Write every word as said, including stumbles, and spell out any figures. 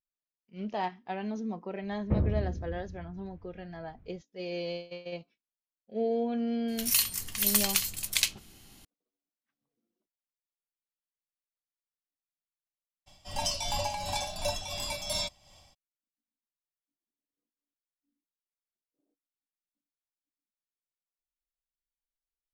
Nta, ahora no se me ocurre nada, sí me acuerdo de las palabras, pero no se me ocurre nada. Este, un niño,